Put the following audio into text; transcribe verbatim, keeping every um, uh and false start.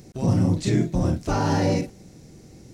one oh two point five